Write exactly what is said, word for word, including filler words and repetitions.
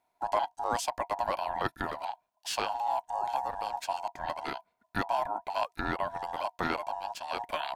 മുതൽ മോശപ്പെട്ടതുവരെയുള്ള കിഴങ്ങ് ശൈലിയെ മൂല്യനിർണ്ണയം ചെയ്തിട്ടുള്ളതിനാൽ ഇതേ റൂട്ടിലെ ഈ റൗണ്ടുകളെ താരതമ്യം ചെയ്യാൻ കഴിയും.